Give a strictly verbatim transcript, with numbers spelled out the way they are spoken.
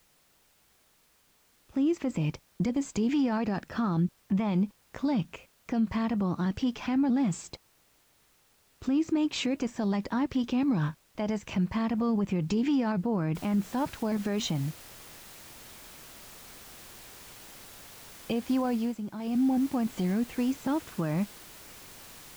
Please visit divis D V R dot com, then click Compatible I P Camera List. Please make sure to select I P camera that is compatible with your D V R board and software version. If you are using I M one point zero three software,